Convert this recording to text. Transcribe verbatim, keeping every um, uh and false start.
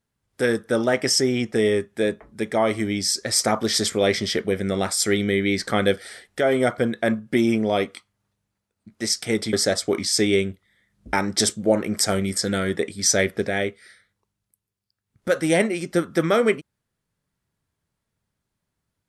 the the legacy, the the the guy who he's established this relationship with in the last three movies, kind of going up and, and being like this kid who assess what he's seeing and just wanting Tony to know that he saved the day. But the end, the the moment